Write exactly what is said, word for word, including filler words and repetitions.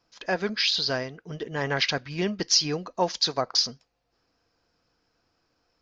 erwünscht zu sein und in einer stabilen Beziehung aufzuwachsen.